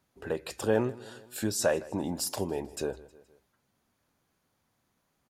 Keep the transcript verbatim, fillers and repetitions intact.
Plektren für Saiteninstrumente.